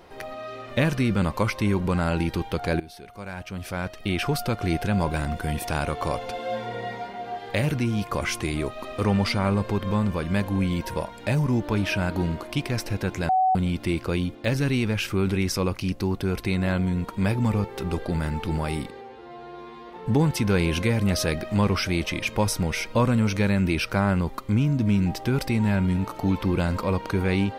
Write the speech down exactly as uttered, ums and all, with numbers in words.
Erdélyben a kastélyokban állítottak először karácsonyfát, és hoztak létre magánkönyvtárakat. Erdélyi kastélyok, romos állapotban vagy megújítva, európaiságunk kikezdhetetlen bizonyítékai, ezer éves földrész alakító történelmünk megmaradt dokumentumai. Boncida és Gernyeszeg, Marosvécs és Paszmos, Aranyosgerend és Kálnok mind-mind történelmünk, kultúránk alapkövei,